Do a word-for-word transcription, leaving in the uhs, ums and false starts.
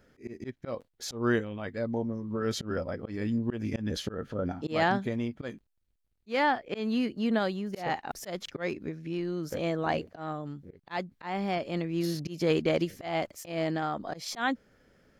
it, it felt surreal. Like that moment was real surreal. Like, oh yeah, you really in this for for now. Yeah, like, you can't even play. Yeah, and you you know you got such great reviews, and like um I I had interviewed D J Daddy Fats and um Ashanti